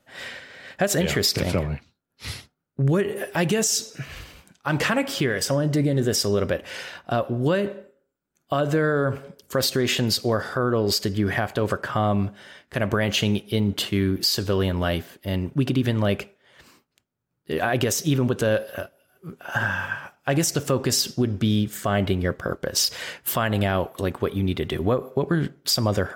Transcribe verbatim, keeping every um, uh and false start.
That's interesting. Yeah, definitely. What, I guess I'm kind of curious. I want to dig into this a little bit. Uh, what other frustrations or hurdles did you have to overcome kind of branching into civilian life? And we could even like, I guess, even with the, uh, I guess the focus would be finding your purpose, finding out like what you need to do. What, what were some other